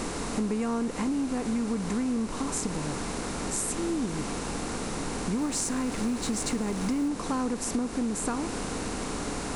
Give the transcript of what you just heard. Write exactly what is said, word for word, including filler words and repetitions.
and beyond any that you would dream possible. See! Your sight reaches to that dim cloud of smoke in the south?